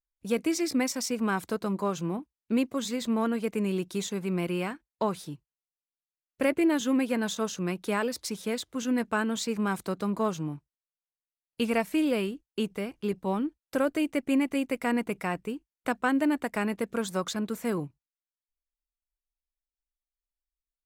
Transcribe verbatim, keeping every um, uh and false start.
Γιατί ζεις μέσα σίγμα αυτόν τον κόσμο, μήπως ζεις μόνο για την ηλική σου ευημερία? Όχι. Πρέπει να ζούμε για να σώσουμε και άλλες ψυχές που ζουν επάνω σίγμα αυτόν τον κόσμο. Η Γραφή λέει, είτε, λοιπόν, τρώτε είτε πίνετε είτε κάνετε κάτι, τα πάντα να τα κάνετε προς δόξαν του Θεού.